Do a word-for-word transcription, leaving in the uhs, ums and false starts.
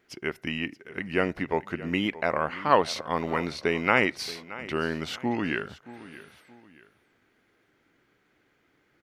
if the young people could meet at our house on Wednesday nights during the school year.